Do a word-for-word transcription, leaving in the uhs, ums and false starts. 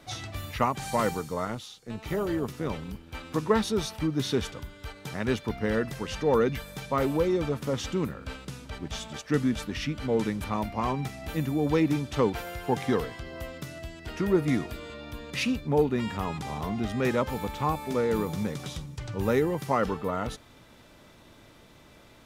Chopped fiberglass and carrier film progresses through the system and is prepared for storage by way of the festooner, which distributes the sheet molding compound into a waiting tote for curing. To review, sheet molding compound is made up of a top layer of mix, a layer of fiberglass,